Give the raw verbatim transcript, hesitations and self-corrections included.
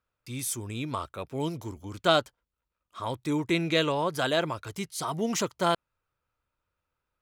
तीं सुणीं म्हाका पळोवन गुरगुरतात. हांव तेवटेन गेलों जाल्यार म्हाका तीं चाबूंक शकतात.